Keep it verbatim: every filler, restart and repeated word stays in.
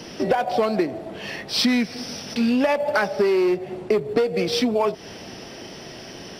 that Sunday. She slept as a, a baby. She was